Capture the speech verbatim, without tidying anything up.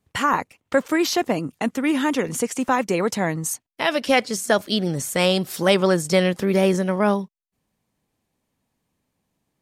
Pack for free shipping and three sixty-five day returns. Ever catch yourself eating the same flavorless dinner three days in a row?